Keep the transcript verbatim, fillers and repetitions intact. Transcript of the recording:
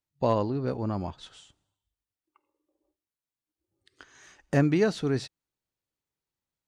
bağlı ve ona mahsus. Enbiya suresi